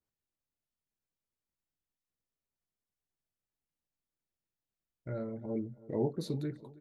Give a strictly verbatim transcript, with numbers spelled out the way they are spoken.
أه هقول لك أبو بكر الصديق.